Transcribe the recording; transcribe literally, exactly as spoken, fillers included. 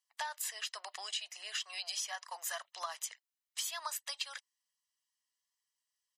дотации, чтобы получить лишнюю десятку к зарплате. Всем осточертело.